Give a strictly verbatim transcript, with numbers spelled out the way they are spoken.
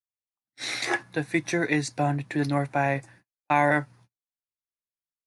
The feature is bounded to the north by Our